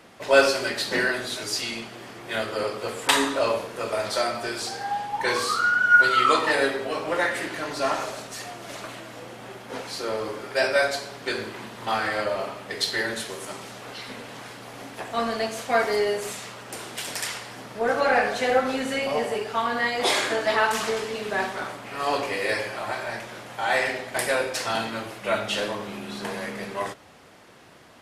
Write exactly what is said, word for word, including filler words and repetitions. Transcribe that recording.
pleasant experience to see, you know, the, the fruit of the danzantes, because when you look at it, what, what actually comes out of it? So that, that's been my uh, experience with them. On the next part is, what about ranchero music? Oh. Is it colonized? Does it have a European background? Okay, I, I, I got a ton of ranchero music. I can